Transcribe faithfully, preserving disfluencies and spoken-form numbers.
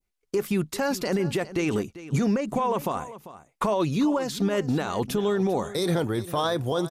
If you test and inject daily, you may qualify. Call U S Med now to learn more. eight hundred, five one three